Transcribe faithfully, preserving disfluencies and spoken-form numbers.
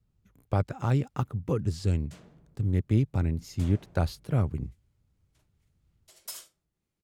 پتہٕ آیہِ اکھ بٔڈ زٔنۍ تہٕ مے پییہِ پنٕنۍ سیٖٹ تَس تراوٕنۍ۔